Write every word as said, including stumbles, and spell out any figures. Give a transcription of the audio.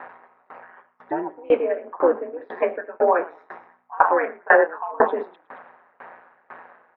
Student media includes a newspaper, The Voice, operated by the college's